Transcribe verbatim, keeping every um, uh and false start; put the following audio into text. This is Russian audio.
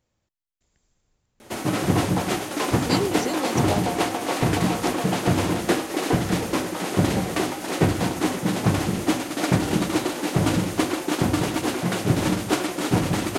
Фильм «Женитьба».